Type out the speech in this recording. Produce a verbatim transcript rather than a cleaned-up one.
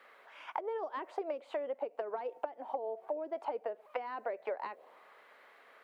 And then it'll actually make sure to pick the right buttonhole for the type of fabric you're actually